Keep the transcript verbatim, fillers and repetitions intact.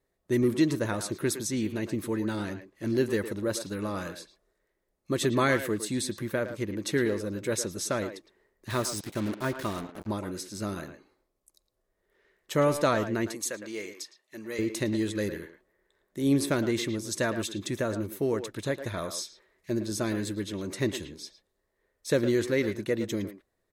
They moved into the house on Christmas Eve, nineteen forty-nine, and lived there for the rest of their lives. Much admired for its use of prefabricated materials and address of the site, the house has become an icon of modernist design. Charles died in nineteen seventy-eight, and Ray ten years later. The Eames Foundation was established in two thousand four to protect the house and the designer's original intentions. Seven years later, the Getty Joint